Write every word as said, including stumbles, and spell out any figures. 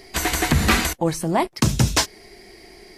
or select